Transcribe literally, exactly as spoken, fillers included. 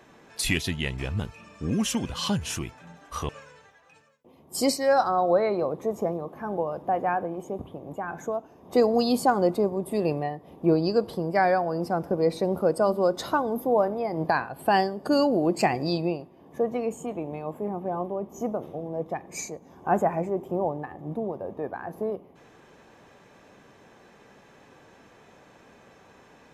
却是演员们无数的汗水和。其实啊、呃，我也有之前有看过大家的一些评价，说这个巫一相的这部剧里面有一个评价让我印象特别深刻，叫做唱作念打翻，歌舞展意韵。说这个戏里面有非常非常多基本功的展示，而且还是挺有难度的，对吧？所以